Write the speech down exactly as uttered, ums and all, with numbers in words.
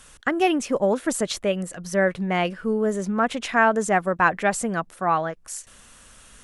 "I'm getting too old for such things," observed Meg, who was as much a child as ever about dressing up frolics.